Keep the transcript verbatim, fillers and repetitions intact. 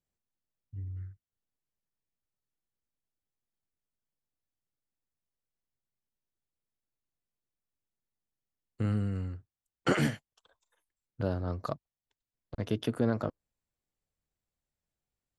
うん。うーん。だからなんか、結局なんか